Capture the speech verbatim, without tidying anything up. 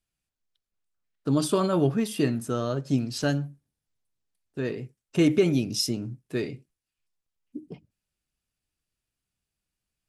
怎么说呢？我会选择隐身，对，可以变隐形，对。